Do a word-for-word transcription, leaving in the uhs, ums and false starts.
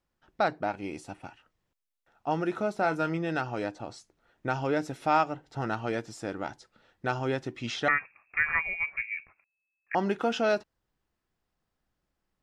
بعد بقیه سفر. آمریکا سرزمین نهایت هاست. نهایت فقر تا نهایت ثروت، نهایت پیشرفت. آمریکا شاید